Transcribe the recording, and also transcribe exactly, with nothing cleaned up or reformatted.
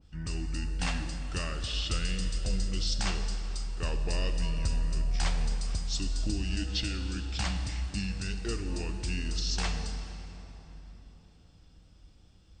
You know the deal. Got Shane on the snare, got Bobby on the drum, Sequoia, Cherokee, even Edward gets some.